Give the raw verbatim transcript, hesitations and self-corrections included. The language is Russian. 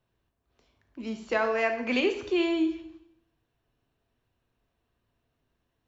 веселый английский